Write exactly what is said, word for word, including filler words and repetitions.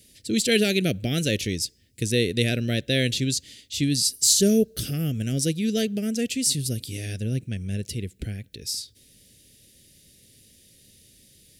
So we started talking about bonsai trees because they, they had them right there. And she was she was so calm. And I was like, you like bonsai trees? She was like, yeah, they're like my meditative practice.